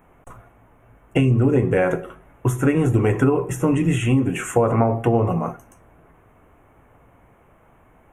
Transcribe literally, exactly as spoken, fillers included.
Em Nuremberg, os trens do metrô estão dirigindo de forma autônoma.